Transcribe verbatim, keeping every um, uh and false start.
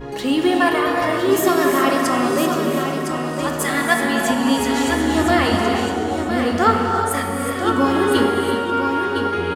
फ्रीवेमा राम्रैसँग गाडी चलाउँदै थिएँ, अचानक बिजुली झसङ्गमा आइदियो। मैले त साँच्चै गयो नि।